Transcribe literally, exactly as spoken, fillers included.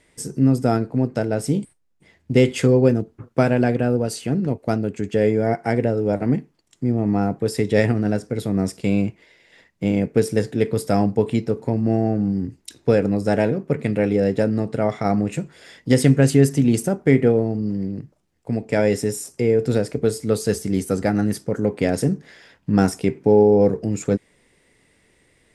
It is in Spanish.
nos daban como tal así. De hecho, bueno, para la graduación, o cuando yo ya iba a graduarme, mi mamá, pues ella era una de las personas que eh, pues les, le costaba un poquito como mm, podernos dar algo, porque en realidad ella no trabajaba mucho. Ella siempre ha sido estilista, pero mm, como que a veces, eh, tú sabes que pues los estilistas ganan es por lo que hacen, más que por un sueldo